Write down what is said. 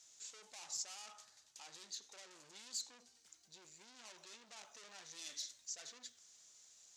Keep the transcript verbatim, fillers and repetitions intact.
for passar, a gente corre o risco de vir alguém bater na gente. Se a gente